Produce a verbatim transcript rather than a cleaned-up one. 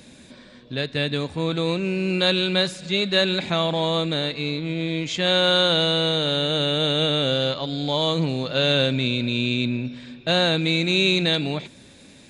لتدخلن المسجد الحرام إن شاء الله آمنين آمنين محسنين